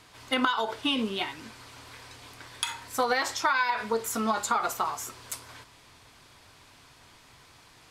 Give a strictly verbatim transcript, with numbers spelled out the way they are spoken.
in my opinion. So let's try it with some more tartar sauce.